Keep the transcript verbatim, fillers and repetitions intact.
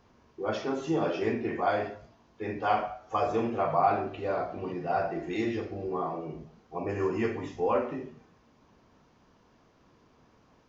Eu acho que assim, a gente vai tentar fazer um trabalho que a comunidade veja como uma, um, uma melhoria para o esporte.